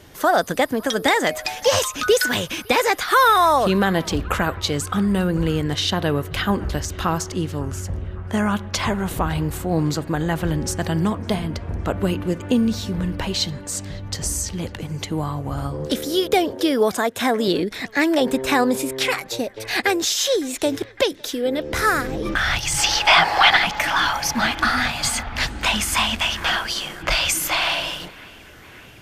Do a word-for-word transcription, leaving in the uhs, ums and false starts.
Follow to get me to the desert. Yes, this way, desert hole! Humanity crouches unknowingly in the shadow of countless past evils. There are terrifying forms of malevolence that are not dead, but wait with inhuman patience to slip into our world. If you don't do what I tell you, I'm going to tell Missus Cratchit, and she's going to bake you in a pie. I see them when I close my eyes. They say they know you. They say